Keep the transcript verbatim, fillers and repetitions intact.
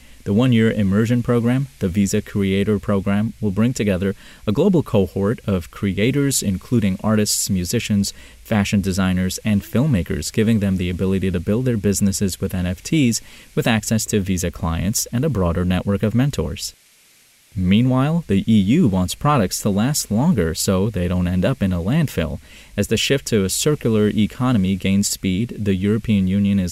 The one-year immersion program, the Visa Creator Program, will bring together a global cohort of creators, including artists, musicians, fashion designers, and filmmakers, giving them the ability to build their businesses with N F Ts with access to Visa clients and a broader network of mentors. Meanwhile, the E U wants products to last longer so they don't end up in a landfill. As the shift to a circular economy gains speed, the European Union is